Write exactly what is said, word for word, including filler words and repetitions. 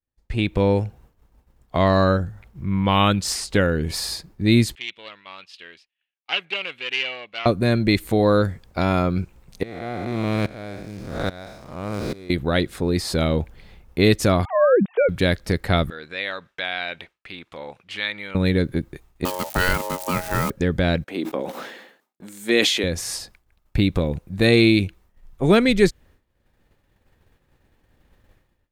people are monsters. These people are monsters. I've done a video about them before, um, rightfully so. It's a hard subject to cover. They are bad people. Genuinely, they're bad people. Vicious people. They, let me just